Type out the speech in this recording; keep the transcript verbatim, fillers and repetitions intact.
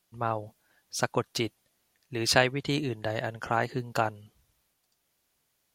เมา สะกดจิต หรือใช้วิธีอื่นใดอันคล้ายคลึงกัน